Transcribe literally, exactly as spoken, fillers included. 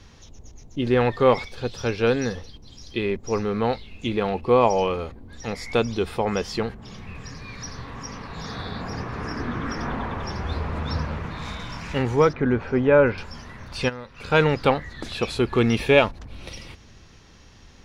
Il est encore très très jeune et pour le moment il est encore euh, en stade de formation. On voit que le feuillage tient très longtemps sur ce conifère.